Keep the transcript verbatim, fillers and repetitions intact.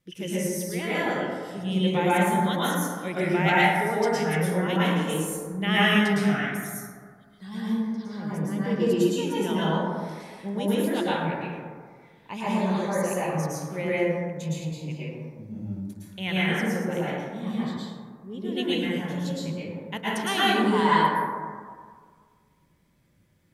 Because this is reality. You can either buy something once, or you can buy it four times, or in my case, nine times. Nine times. Nine days. Did you guys know, when we first got married, I had a heart that was grid changing. And I was like, yeah, we didn't even have a kitchen. At the time, we had